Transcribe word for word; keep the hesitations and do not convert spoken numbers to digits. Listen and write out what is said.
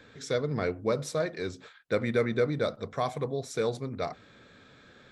seven. My website is w w w dot the profitable salesman dot com.